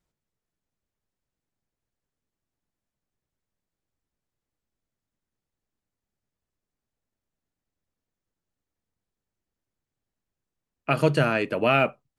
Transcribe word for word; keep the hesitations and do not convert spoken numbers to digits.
อ่ะเข้าใจแต่ว่า